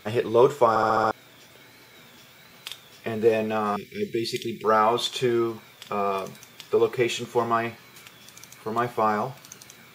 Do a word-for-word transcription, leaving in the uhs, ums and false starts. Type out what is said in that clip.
I hit load file, and then uh, I basically browse to uh, the location for my for my file.